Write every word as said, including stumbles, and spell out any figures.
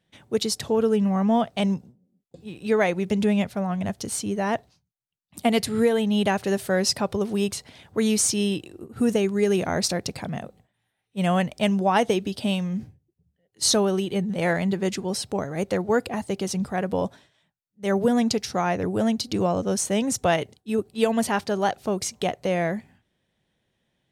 which is totally normal. And you're right. We've been doing it for long enough to see that. And it's really neat after the first couple of weeks where you see who they really are start to come out, you know, and, and why they became so elite in their individual sport, right? Their work ethic is incredible. They're willing to try. They're willing to do all of those things, but you, you almost have to let folks get there.